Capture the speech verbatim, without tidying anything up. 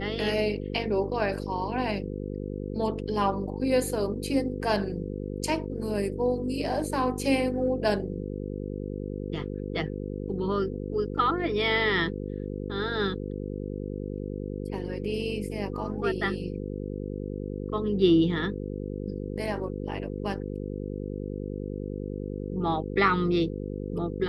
Đây, Đây, em đố câu hỏi khó này. Một lòng khuya sớm chuyên cần, trách người vô nghĩa sao chê ngu đần. dạ, dạ, hơi khó rồi nha. À, Trả lời đi, xem là khó con quá ta. gì. Con gì hả? Đây là một loại động vật. Một lòng gì? Một